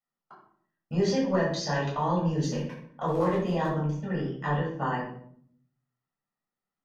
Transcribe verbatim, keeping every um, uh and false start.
Music website AllMusic awarded the album three out of five.